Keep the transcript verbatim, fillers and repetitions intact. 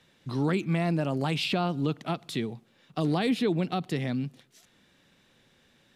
great man that Elisha looked up to. Elijah went up to him,